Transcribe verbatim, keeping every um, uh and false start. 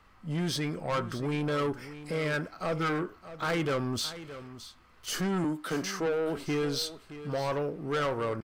using Arduino and other items to control his model railroad.